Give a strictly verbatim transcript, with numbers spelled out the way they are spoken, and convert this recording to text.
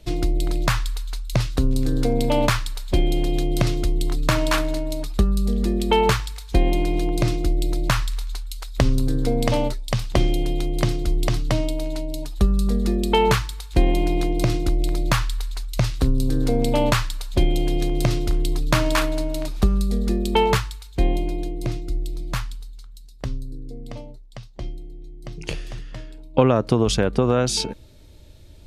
Hola a todos e a todas.